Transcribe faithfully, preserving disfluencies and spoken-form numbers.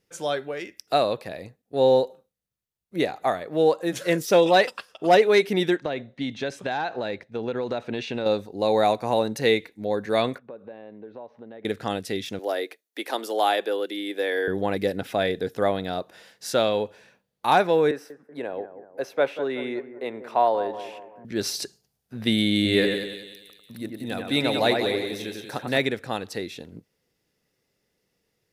It's lightweight. Oh, okay. Well, yeah. All right. Well, it, and so light lightweight can either like be just that, like the literal definition of lower alcohol intake, more drunk, but then there's also the negative connotation of like becomes a liability. They want to get in a fight. They're throwing up. So I've always, you know, especially in college, just the, you know, being a lightweight is just negative connotation.